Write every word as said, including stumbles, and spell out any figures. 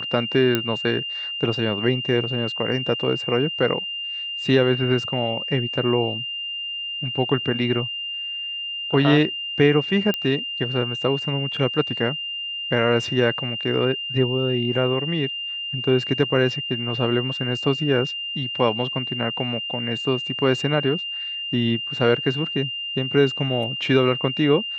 importantes, no sé, de los años veinte, de los años cuarenta, todo ese rollo, pero sí, a veces es como evitarlo un poco el peligro. Ajá. Oye, pero fíjate que, o sea, me está gustando mucho la plática, pero ahora sí ya como que do- debo de ir a dormir. Entonces, ¿qué te parece que nos hablemos en estos días y podamos continuar como con estos tipos de escenarios y pues a ver qué surge? Siempre es como chido hablar contigo